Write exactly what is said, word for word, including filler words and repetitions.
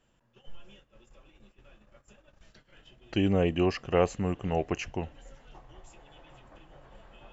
ты найдешь красную кнопочку